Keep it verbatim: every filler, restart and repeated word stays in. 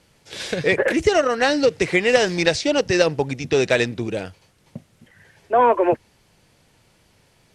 Eh, ¿Cristiano Ronaldo te genera admiración o te da un poquitito de calentura? No, como